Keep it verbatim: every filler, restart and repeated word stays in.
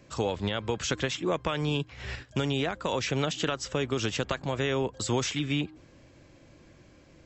Hołownia, bo przekreśliła pani no niejako osiemnaście lat swojego życia, tak mawiają złośliwi